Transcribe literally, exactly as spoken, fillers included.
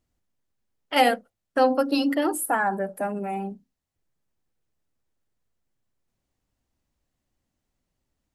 É, eu tô um pouquinho cansada também.